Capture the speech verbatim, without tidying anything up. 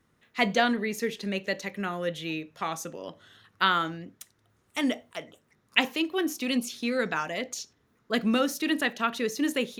had done research to make that technology possible. Um, and I, I think when students hear about it, like most students I've talked to, as soon as they